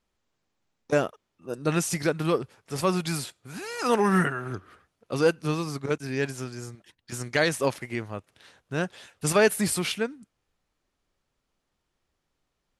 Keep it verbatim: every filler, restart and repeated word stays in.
Ja, dann ist die, das war so dieses, also er hat so gehört, wie er diese, diesen, diesen Geist aufgegeben hat. Ne? Das war jetzt nicht so schlimm.